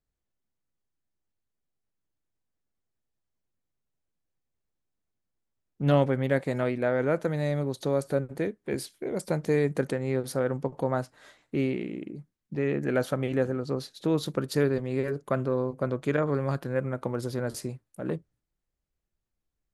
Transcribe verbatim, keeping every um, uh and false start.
No, pues mira que no, y la verdad también a mí me gustó bastante, pues fue bastante entretenido saber un poco más y de, de las familias de los dos. Estuvo súper chévere, Miguel. Cuando, cuando quiera volvemos a tener una conversación así, ¿vale?